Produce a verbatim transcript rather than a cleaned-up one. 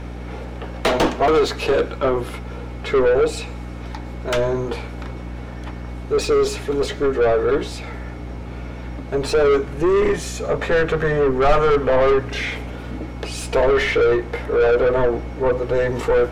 I bought this kit of tools, and this is for the screwdrivers. And so these appear to be rather large star shape, or I don't know what the name for it